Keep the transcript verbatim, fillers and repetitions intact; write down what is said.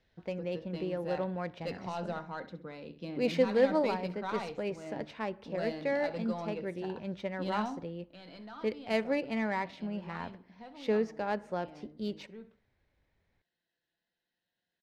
something they the can be a little that, more generous that cause with. Our heart to break. And, we and should live a life that displays when, such high character, integrity, and generosity, you know? and, and that every interaction we have shows God's love to each